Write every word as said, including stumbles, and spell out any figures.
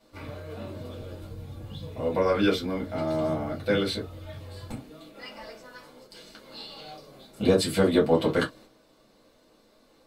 Ο Μπραδαβίλιας, συγγνώμη, εκτέλεσε. Λιάτσι φεύγει από το παιχνίδι.